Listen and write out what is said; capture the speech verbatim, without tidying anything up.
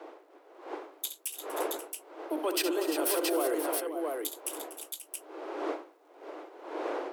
ụbọchị ole dị na Febụwarị